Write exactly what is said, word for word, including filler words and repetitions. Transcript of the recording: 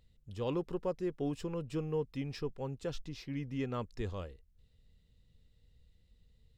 জলপ্রপাতে পৌঁছনোর জন্য তিনশো পঞ্চাশটি সিঁড়ি দিয়ে নামতে হয়।